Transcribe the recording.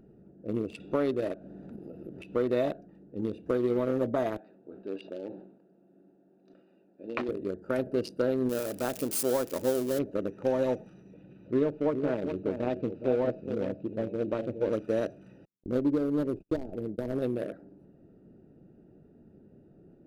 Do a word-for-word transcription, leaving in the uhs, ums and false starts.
and you spray that, spray that, and you spray the one in the back with this thing. And then you, you crank this thing uh, back and forth, the whole length of the coil, three or four times. You go back and forth, you know, keep on going back and forth like that. Maybe get another shot and down in there.